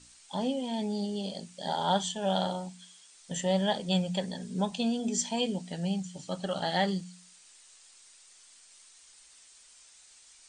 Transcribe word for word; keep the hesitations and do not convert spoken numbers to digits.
ايوه يعني عشرة وشوية، لا يعني كان ممكن ينجز حاله كمان في فترة اقل.